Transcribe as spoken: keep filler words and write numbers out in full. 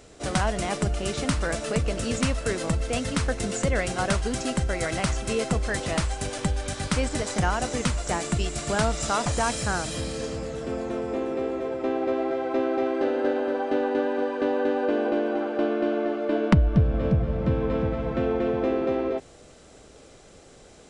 Fill out an application for a quick and easy approval. Thank you for considering Auto Boutique for your next vehicle purchase. Visit us at auto boutique dot v twelve soft dot com.